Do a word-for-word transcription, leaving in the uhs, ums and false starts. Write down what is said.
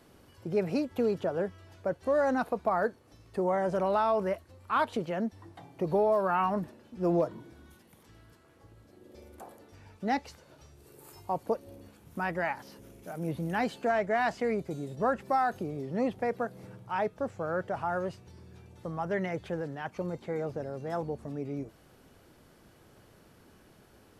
to give heat to each other, but far enough apart to whereas it allow the oxygen to go around the wood. Next, I'll put my grass. I'm using nice dry grass here. You could use birch bark, you could use newspaper. I prefer to harvest from Mother Nature the natural materials that are available for me to use.